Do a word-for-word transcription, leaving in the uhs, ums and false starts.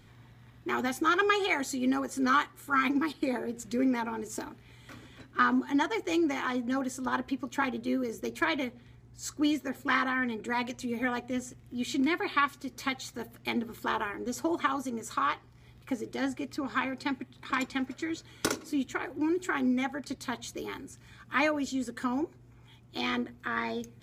Now that's not on my hair, so you know it's not frying my hair. It's doing that on its own. Um, another thing that I notice a lot of people try to do is they try to squeeze their flat iron and drag it through your hair like this. You should never have to touch the end of a flat iron. This whole housing is hot because it does get to a higher temp high temperatures. So you try want to try never to touch the ends. I always use a comb, and I